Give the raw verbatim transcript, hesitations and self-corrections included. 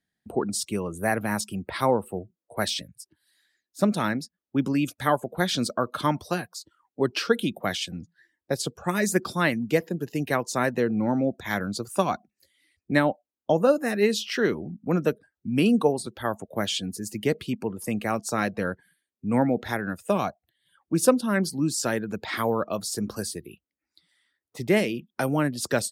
important skill is that of asking powerful questions. Sometimes we believe powerful questions are complex or tricky questions that surprise the client and get them to think outside their normal patterns of thought. Now, although that is true, one of the main goals of powerful questions is to get people to think outside their normal pattern of thought. We sometimes lose sight of the power of simplicity. Today, I want to discuss